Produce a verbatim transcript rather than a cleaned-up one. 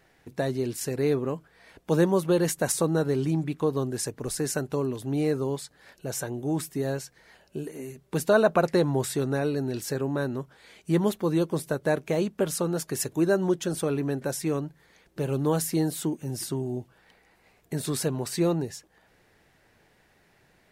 detalle el cerebro, podemos ver esta zona del límbico donde se procesan todos los miedos, las angustias, pues toda la parte emocional en el ser humano, y hemos podido constatar que hay personas que se cuidan mucho en su alimentación, pero no así en su, en su, en sus emociones.